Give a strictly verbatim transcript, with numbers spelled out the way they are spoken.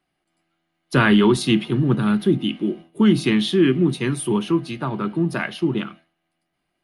在游戏屏幕的最底部会显示目前所收集到的公仔数量。